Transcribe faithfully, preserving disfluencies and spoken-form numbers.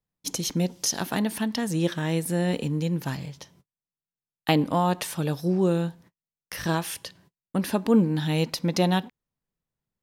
ich dich mit auf eine Fantasiereise in den Wald. Ein Ort voller Ruhe, Kraft und Verbundenheit mit der Natur.